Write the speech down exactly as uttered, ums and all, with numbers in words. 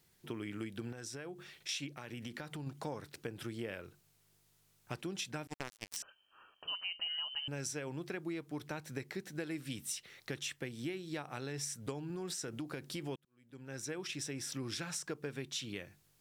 lui Dumnezeu și a ridicat un cort pentru el. Atunci David a zis: Dumnezeu nu trebuie purtat decât de leviți, căci pe ei i-a ales Domnul să ducă chivotul lui Dumnezeu și să-i slujească pe vecie.